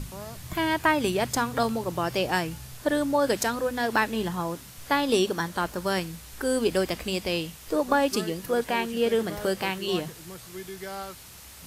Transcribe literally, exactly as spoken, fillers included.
Tha tai lý trong đâu một cái bó tê ấy rư môi cái trong luôn nơi bạp ni là hột tai lý của bạn tọt tờ vệnh cứ bị đôi tạc nia tê tua bay chỉ những thua ca nghe rư mình thua ca nghe